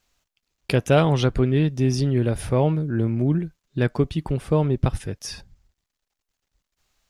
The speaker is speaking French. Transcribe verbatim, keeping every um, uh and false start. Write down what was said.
Kata en japonais désigne la forme, le moule, la copie conforme et parfaite.